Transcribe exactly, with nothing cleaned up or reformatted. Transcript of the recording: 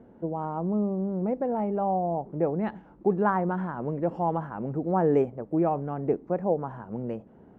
ว้ามึงไม่เป็นไรหรอกเดี๋ยวเนี่ยกูไลน์มาหามึงจะคอลมาหามึงทุกวันเลยเดี๋ยวกูยอมนอนดึกเพื่อโทรมาหามึงเลย